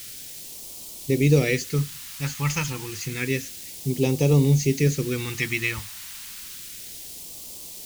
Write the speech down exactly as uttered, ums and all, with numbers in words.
Debido a esto, las fuerzas revolucionarias implantaron un sitio sobre Montevideo.